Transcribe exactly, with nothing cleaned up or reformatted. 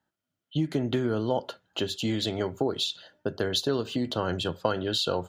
You can do a lot just using your voice, but there are still a few times you'll find yourself